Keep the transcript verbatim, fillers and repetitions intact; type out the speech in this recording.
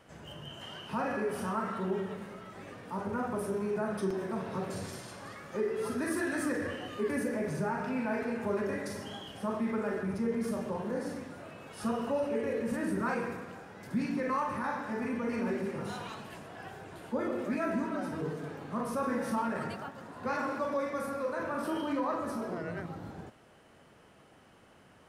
हर इंसान को अपना पसंदीदा चुनने का हक है। Listen, listen. It is exactly like in politics. Some people like B J P, some Congress. सबको it is, it is right. We cannot have everybody liking us. कोई we are humans bro. हम सब इंसान हैं। कल हमको कोई पसंद होता है, परसों कोई और पसंद होता है।